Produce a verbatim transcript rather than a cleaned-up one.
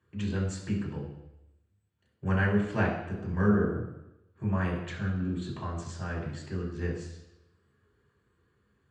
which is unspeakable. When I reflect that the murderer, whom I have turned loose upon society, still exists,